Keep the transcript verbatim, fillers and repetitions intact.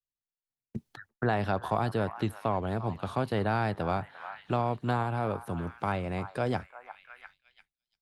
ไม่เป็นไรครับเขาอาจจะแบบติดสอบอะไรเงี้ยผมก็เข้าใจได้แต่ว่ารอบหน้าถ้าแบบสมมติไปนะก็อยาก